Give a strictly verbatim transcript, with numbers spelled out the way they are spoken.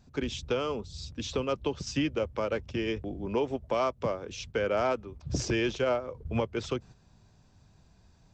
Cristãos estão na torcida para que o novo Papa esperado seja uma pessoa